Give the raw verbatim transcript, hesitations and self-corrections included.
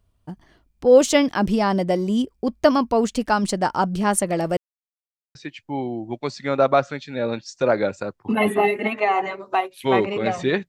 ಪೋಷಣ್ ಅಭಿಯಾನದಲ್ಲಿ ಉತ್ತಮ ಪೌಷ್ಟಿಕಾಂಶದ ಅಭ್ಯಾಸಗಳವರೆಗೆ tipo, vou conseguir andar bastante nela antes de estragar, sabe? Mas vai agregar, né? Vai, tipo, agregar. Conhecer?